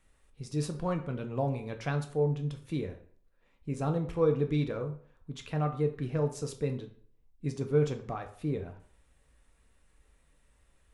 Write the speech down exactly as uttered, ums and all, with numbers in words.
His disappointment and longing are transformed into fear. His unemployed libido, which cannot yet be held suspended, is diverted by fear.